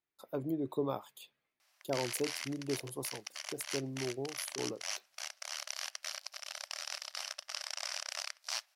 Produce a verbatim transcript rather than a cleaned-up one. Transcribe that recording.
Avenue de Commarque, quarante-sept mille deux cent soixante Castelmoron-sur-Lot